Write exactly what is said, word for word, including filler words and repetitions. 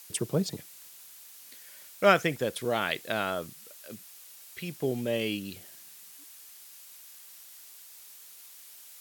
it's replacing it. Well, I think that's right. Uh, people may